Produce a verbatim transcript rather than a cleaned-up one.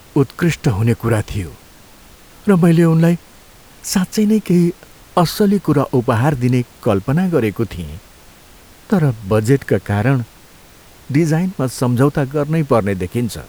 उत्कृष्ट हुने कुरा थियो र मैले उनलाई साँच्चै नै केही असली कुरा उपहार दिने कल्पना गरेको थिएँ। तर बजेटका कारण डिजाइनमा सम्झौता गर्नै पर्ने देखिन्छ।